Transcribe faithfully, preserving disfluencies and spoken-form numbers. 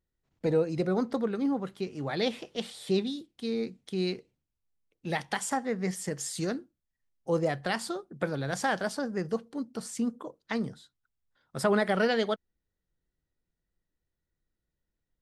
Pero, y te pregunto por lo mismo, porque igual es, es heavy que, que la tasa de deserción o de atraso, perdón, la tasa de atraso es de dos punto cinco años. O sea, una carrera de cuatro.